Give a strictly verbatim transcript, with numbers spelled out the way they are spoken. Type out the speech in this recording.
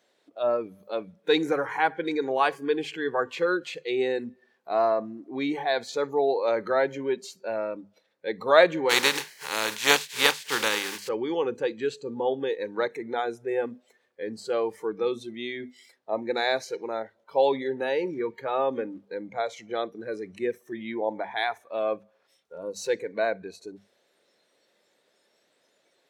of, of things that are happening in the life and ministry of our church, and um, we have several uh, graduates um, that graduated uh, just yesterday, and so we want to take just a moment and recognize them. And so for those of you, I'm going to ask that when I call your name, you'll come, and, and Pastor Jonathan has a gift for you on behalf of uh, Second Baptist. And